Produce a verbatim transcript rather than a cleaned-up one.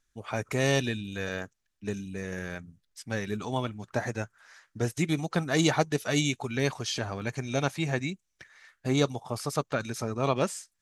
محاكاة لل لل اسمها ايه، للأمم المتحدة. بس دي بي- ممكن أي حد في أي كلية يخشها، ولكن اللي أنا فيها دي هي مخصصة بتاع لصيدلة بس.